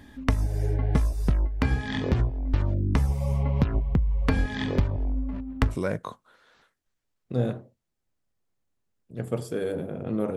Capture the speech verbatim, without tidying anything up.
L'eco. Eh, e forse hanno